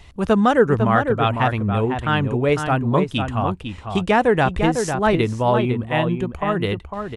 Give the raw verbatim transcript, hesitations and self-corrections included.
With a muttered With remark a muttered about remark having about no having time no to waste time on monkey talk, monkey talk, he gathered up he his gathered slighted volume, volume and departed. And departed.